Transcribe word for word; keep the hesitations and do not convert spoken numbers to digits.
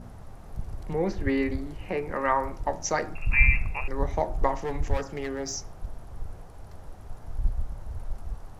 Most rarely hang around outside the hot bathroom for its mirrors.